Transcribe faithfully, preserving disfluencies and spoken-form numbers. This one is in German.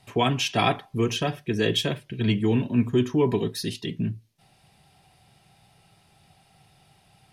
Faktoren Staat, Wirtschaft, Gesellschaft, Religion und Kultur berücksichtigen.